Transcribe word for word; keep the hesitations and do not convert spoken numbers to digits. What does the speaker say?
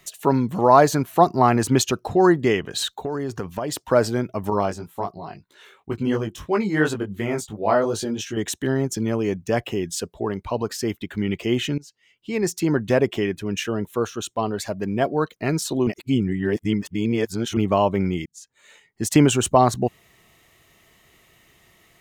From Verizon Frontline is Mister Corey Davis. Corey is the Vice President of Verizon Frontline. With nearly twenty years of advanced wireless industry experience and nearly a decade supporting public safety communications, he and his team are dedicated to ensuring first responders have the network and solution to evolving needs. His team is responsible